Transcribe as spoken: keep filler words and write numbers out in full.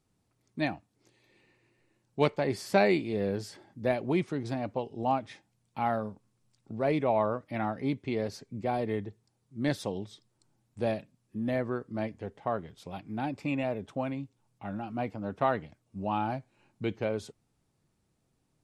Now, what they say is that we, for example, launch our radar and our E P S-guided missiles that never make their targets. Like nineteen out of twenty are not making their target. Why? Because